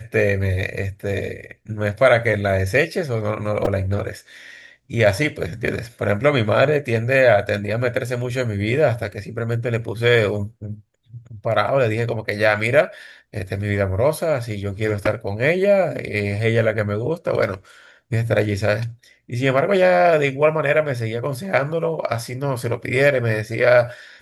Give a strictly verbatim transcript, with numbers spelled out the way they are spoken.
este, me- este, no es para que la deseches o, no, no- o la ignores. Y así, pues, ¿entiendes? Por ejemplo, mi madre tiende a, tendía a meterse mucho en mi vida hasta que simplemente le puse un, un- un parado, le dije como que ya, mira, esta es mi vida amorosa, si yo quiero estar con ella, es ella la que me gusta, bueno, voy a estar allí, ¿sabes? Y sin embargo, ella de igual manera me seguía aconsejándolo, así no se lo pidiera, y me decía